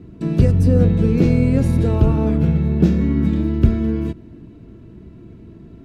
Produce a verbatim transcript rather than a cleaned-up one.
Get to be a star.